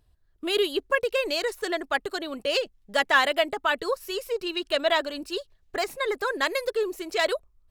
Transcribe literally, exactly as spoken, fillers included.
మీరు ఇప్పటికే నేరస్థులను పట్టుకొని ఉంటే, గత అరగంట పాటు సీసీటీవీ కెమెరా గురించి ప్రశ్నలతో నన్నెందుకు హింసించారు?